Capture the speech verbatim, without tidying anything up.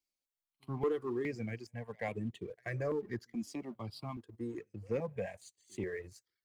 For whatever reason, I just never got into it. I know it's considered by some to be the best series